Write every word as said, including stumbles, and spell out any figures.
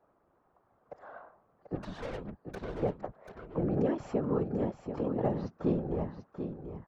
Джой, привет, у меня сегодня день рождения.